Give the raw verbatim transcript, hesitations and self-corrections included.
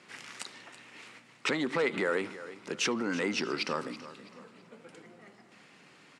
Clean your plate, Gary. The children in Asia are starving.